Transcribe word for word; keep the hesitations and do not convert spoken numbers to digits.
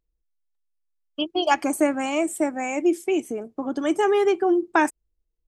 Y mira que se ve, se ve difícil, porque tú me dices a mí de que un paseo